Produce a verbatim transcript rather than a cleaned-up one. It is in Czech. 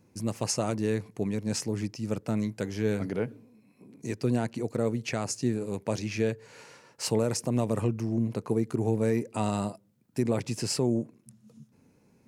na fasádě, poměrně složitý, vrtaný, takže... A kde? Je to nějaký okrajový části Paříže. Solers tam navrhl dům, takovej kruhovej, a ty dlaždice jsou